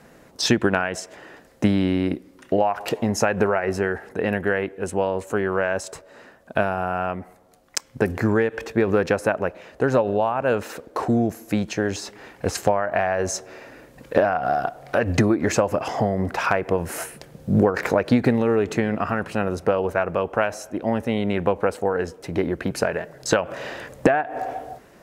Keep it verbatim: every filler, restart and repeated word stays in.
super nice. The lock inside the riser, the integrate as well as for your rest. Um, the grip to be able to adjust that. Like, there's a lot of cool features as far as uh, a do-it-yourself at home type of work. Like, you can literally tune one hundred percent of this bow without a bow press. The only thing you need a bow press for is to get your peep sight in. So that